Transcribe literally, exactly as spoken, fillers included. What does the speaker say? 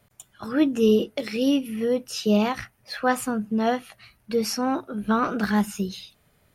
Rue des Rivetières, soixante-neuf, deux cent vingt Dracé